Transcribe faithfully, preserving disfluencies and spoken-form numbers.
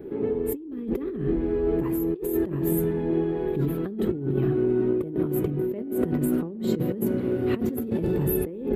»Sieh mal da, was ist das?« rief Antonia, denn aus dem Fenster des Raumschiffes hatte sie etwas